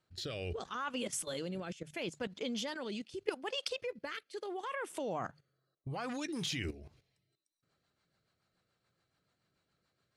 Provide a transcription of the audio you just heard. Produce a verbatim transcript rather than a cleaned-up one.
So, well, obviously when you wash your face, but in general, you keep your, what do you keep your back to the water for? Why wouldn't you?